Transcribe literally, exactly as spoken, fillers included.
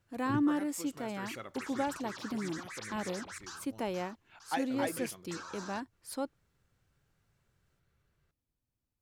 राम आरो सीताया उपवास लाखिदोंमोन आरो सीताया सूर्य षष्ठी एबा छठ